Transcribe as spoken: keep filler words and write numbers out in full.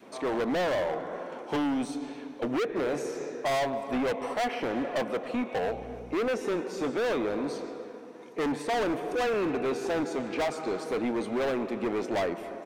Oscar Romero, whose witness of the oppression of the people, innocent civilians, and so inflamed this sense of justice that he was willing to give his life